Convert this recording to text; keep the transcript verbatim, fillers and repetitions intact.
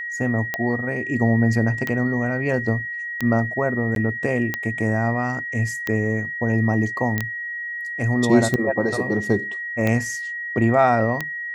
Se me ocurre, y como mencionaste que era un lugar abierto, me acuerdo del hotel que quedaba este, por el malecón. Es un Sí, lugar sí, me parece abierto, perfecto. es privado